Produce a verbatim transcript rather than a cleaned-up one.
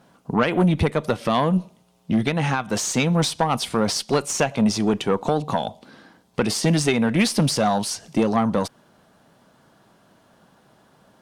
Right when you pick up the phone, you're going to have the same response for a split second as you would to a cold call. But as soon as they introduce themselves, the alarm bell